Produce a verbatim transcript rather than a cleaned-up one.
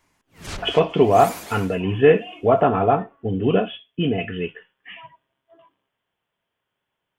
Es pot trobar en Belize, Guatemala, Hondures i Mèxic.